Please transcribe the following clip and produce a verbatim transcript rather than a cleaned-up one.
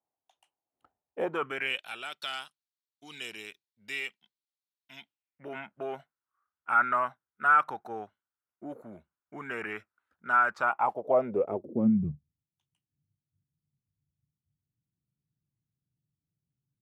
Edobere alaka unere dị mkpụmkpụ anọ n'akụkụ ukwu unere na-acha akwụkwọ ndụ akwụkwọ ndụ.